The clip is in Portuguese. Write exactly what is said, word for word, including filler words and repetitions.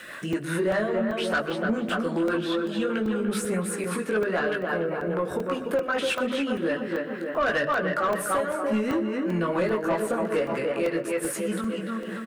Dia de verão, estava muito calor e eu, na minha inocência, fui trabalhar com uma roupita mais descomprida. Ora, um calção que não era calção de ganga, era de tecido